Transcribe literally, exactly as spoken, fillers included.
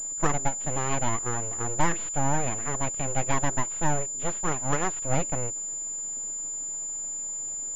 quite a bit tonight uh, on, on their story and how they came together. But so, just like last week, and